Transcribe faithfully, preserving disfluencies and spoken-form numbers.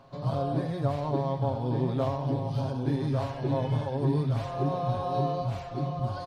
Ali ya Mawla, Ali ya Mawla.